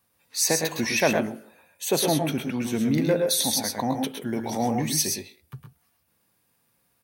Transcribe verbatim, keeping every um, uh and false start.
sept rue Chaloux, soixante-douze mille cent cinquante Le Grand-Lucé